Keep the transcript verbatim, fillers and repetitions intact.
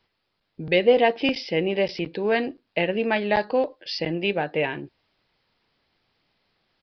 Bederatzi senide zituen erdi mailako sendi batean.